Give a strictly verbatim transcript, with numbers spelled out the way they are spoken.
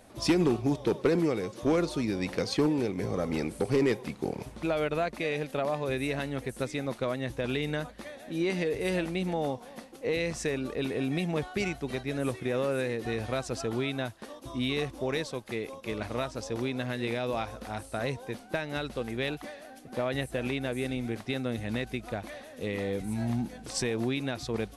siendo un justo premio al esfuerzo y dedicación en el mejoramiento genético. La verdad que es el trabajo de diez años que está haciendo Cabaña Esterlina y es, es el mismo... Es el, el, el mismo espíritu que tienen los criadores de, de raza cebuina y es por eso que, que las razas cebuinas han llegado a, hasta este tan alto nivel. Cabaña Esterlina viene invirtiendo en genética eh, cebuina, sobre